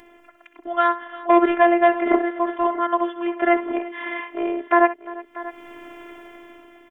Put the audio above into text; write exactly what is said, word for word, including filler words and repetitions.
Unha obriga legal que se reforzou no ano dos mil trece eh, para, para, para